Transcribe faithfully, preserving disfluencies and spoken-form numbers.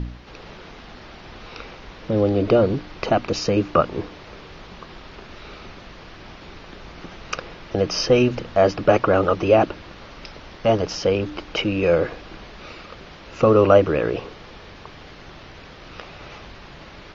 And when you're done, tap the save button. And it's saved as the background of the app, and it's saved to your photo library.